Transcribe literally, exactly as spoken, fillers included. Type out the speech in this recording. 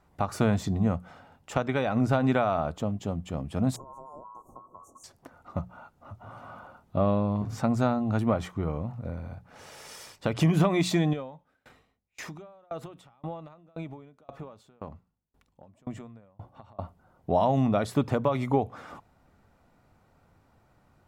박서연 씨는요. 차디가 양산이라 점점점 저는 어, 상상하지 마시고요. 예. 자, 김성희 씨는요. 휴가라서 잠원 한강이 보이는 카페 왔어요. 엄청 좋네요. 와우, 날씨도 대박이고